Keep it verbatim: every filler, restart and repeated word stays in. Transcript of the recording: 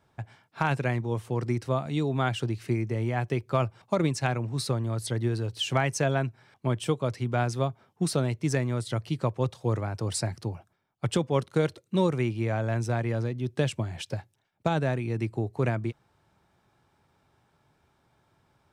Hátrányból fordítva jó második félidei játékkal harminchárom huszonnyolcra győzött Svájc ellen, majd sokat hibázva huszonegy tizennyolcra kikapott Horvátországtól. A csoportkört Norvégia ellen zárja az együttes ma este. Pádári Ildikó korábbi